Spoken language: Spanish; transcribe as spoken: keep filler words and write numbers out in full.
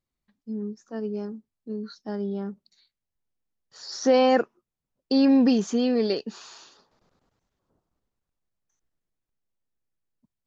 Me gustaría, me gustaría ser invisible.